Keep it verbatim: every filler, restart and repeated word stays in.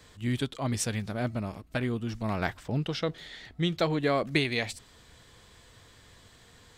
gyűjtött, ami szerintem ebben a periódusban a legfontosabb, mint ahogy a bé vé es